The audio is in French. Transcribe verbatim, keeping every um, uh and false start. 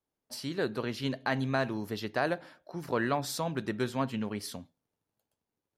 D'origine animale ou végétale, couvre l'ensemble des besoins du nourrisson.